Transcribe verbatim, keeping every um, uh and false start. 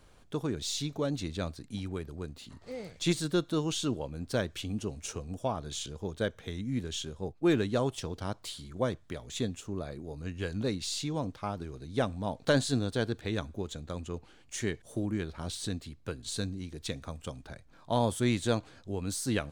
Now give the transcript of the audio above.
都会有膝关节这样子异位的问题。嗯，其实这都是我们在品种纯化的时候，在培育的时候，为了要求它体外表现出来我们人类希望它的有的样貌，但是呢，在这培养过程当中却忽略了它身体本身的一个健康状态。哦，所以这样我们饲养